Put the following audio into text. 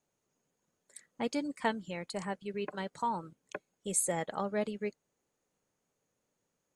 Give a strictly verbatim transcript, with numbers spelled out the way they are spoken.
"I didn't come here to have you read my palm," he said, already re-